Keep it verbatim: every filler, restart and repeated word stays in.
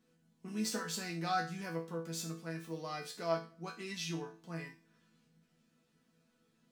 When we start saying, God, you have a purpose and a plan for the lives. God, what is your plan?